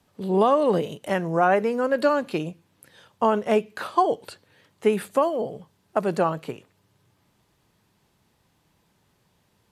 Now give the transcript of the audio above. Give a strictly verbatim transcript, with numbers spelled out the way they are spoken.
lowly and riding on a donkey, on a colt, the foal of a donkey.